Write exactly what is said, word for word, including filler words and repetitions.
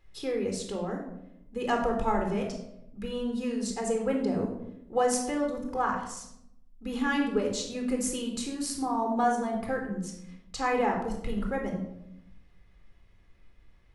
curious door, the upper part of it, being used as a window, was filled with glass, behind which you could see two small muslin curtains tied up with pink ribbon.